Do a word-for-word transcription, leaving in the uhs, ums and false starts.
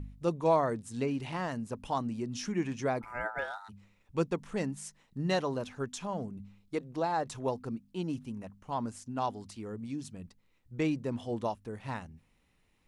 The guards laid hands upon the intruder to drag her away, but the prince, nettled at her tone, yet glad to welcome anything that promised novelty or amusement, bade them hold off their hand.